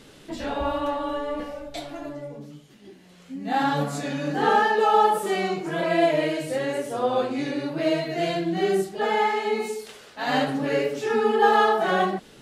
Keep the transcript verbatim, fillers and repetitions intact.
Joy. Now to the Lord sing praises, all you within this place, and with true love and